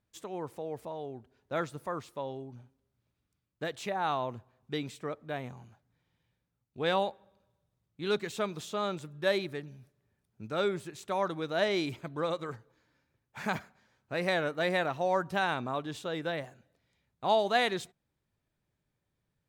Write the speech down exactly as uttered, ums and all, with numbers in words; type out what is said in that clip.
restore fourfold. There's the first fold. That child being struck down. Well, you look at some of the sons of David, and those that started with A, brother, they had a, they had a hard time. I'll just say that. All that is